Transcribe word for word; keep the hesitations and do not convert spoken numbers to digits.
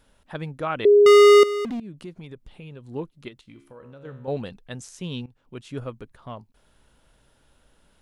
Having got it, why do you give me the pain of looking at you for another moment and seeing what you have become?